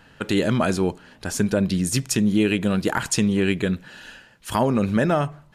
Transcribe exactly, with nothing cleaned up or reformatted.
D M, also das sind dann die siebzehnjährigen und die achtzehnjährigen Frauen und Männer.